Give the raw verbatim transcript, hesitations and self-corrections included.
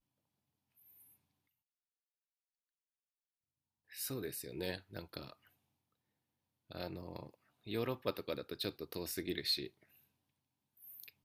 そうですよね。なんか、あの、ヨーロッパとかだとちょっと遠すぎるし、